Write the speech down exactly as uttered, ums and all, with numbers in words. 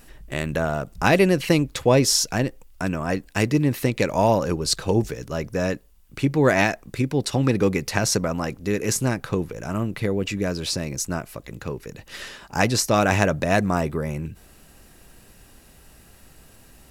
And uh, I didn't think twice. I, I know I, I didn't think at all it was COVID. Like that people were at, people told me to go get tested, but I'm like, dude, it's not COVID. I don't care what you guys are saying. It's not fucking COVID. I just thought I had a bad migraine.